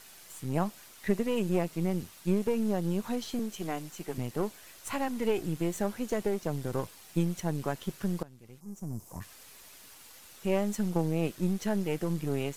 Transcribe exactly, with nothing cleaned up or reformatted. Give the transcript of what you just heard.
있으며 그들의 이야기는 일백 년이 훨씬 지난 지금에도 사람들의 입에서 회자될 정도로 인천과 깊은 관계를 형성했다. 대한성공회 인천 내동교회